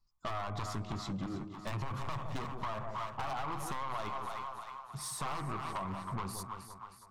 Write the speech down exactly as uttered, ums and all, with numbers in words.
uh, just in case you do end up playing it. But I, I would say like Cyberpunk was